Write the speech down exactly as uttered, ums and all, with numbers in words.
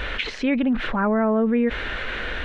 See, you're getting flour all over your